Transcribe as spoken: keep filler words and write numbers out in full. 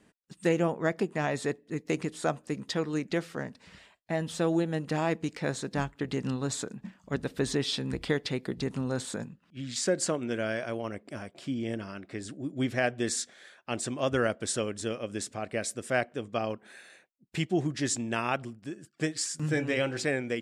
they don't recognize it. They think it's something totally different. And so women die because the doctor didn't listen, or the physician, the caretaker didn't listen. You said something that I, I want to uh, key in on, because we, we've had this on some other episodes of, of this podcast, the fact about people who just nod, th- th- mm-hmm. they understand and they